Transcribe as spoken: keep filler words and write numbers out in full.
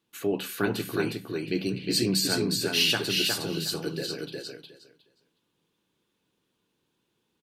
fought frantically, frantically making hissing sounds that shattered the stillness of the desert.